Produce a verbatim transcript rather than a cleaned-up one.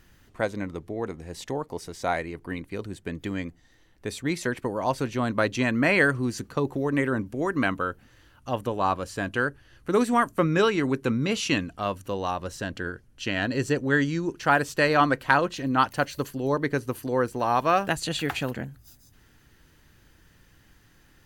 president of the board of the Historical Society of Greenfield, who's been doing this research. But we're also joined by Jan Mayer, who's a co-coordinator and board member of the Lava Center. For those who aren't familiar with the mission of the Lava Center, Jan, is it where you try to stay on the couch and not touch the floor because the floor is lava? That's just your children.